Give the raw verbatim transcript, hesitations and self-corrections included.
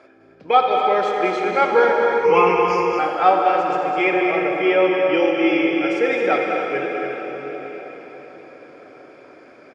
But of course, please remember, once an Alcas is negated on the field, you'll be a sitting duck with